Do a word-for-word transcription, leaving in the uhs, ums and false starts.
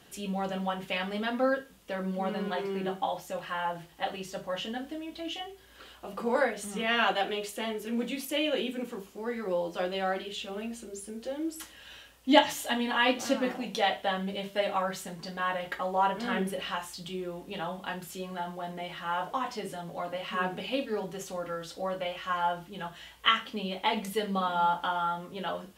see more than one family member, they're more mm. than likely to also have at least a portion of the mutation. Of course, mm. yeah, that makes sense. And would you say that even for four-year-olds, are they already showing some symptoms? Yes, I mean, I typically wow. get them if they are symptomatic. A lot of times mm. it has to do, you know, I'm seeing them when they have autism, or they have mm. behavioral disorders, or they have, you know, acne, eczema, um, you know,